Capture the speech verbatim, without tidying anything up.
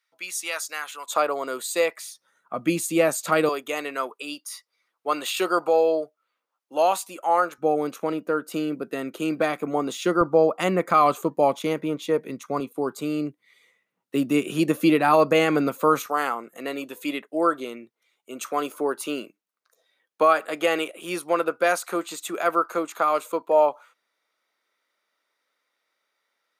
B C S national title in oh six, a B C S title again in oh eight, won the Sugar Bowl, lost the Orange Bowl in twenty thirteen, but then came back and won the Sugar Bowl and the College Football Championship in twenty fourteen. They did, he defeated Alabama in the first round, and then he defeated Oregon in twenty fourteen. But again, he's one of the best coaches to ever coach college football.